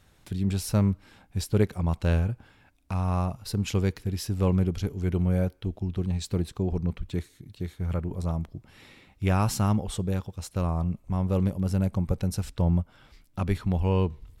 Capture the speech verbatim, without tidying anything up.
Tvrdím, že jsem historik amatér a jsem člověk, který si velmi dobře uvědomuje tu kulturně historickou hodnotu těch, těch hradů a zámků. Já sám o sobě jako kastelán mám velmi omezené kompetence v tom, abych mohl